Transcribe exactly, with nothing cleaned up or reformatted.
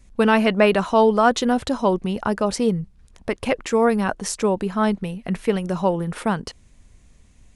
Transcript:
When I had made a hole large enough to hold me, I got in, but kept drawing out the straw behind me and filling the hole in front.